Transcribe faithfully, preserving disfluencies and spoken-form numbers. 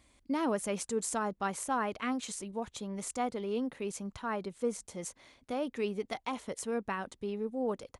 Now, as they stood side by side, anxiously watching the steadily increasing tide of visitors, they agreed that their efforts were about to be rewarded.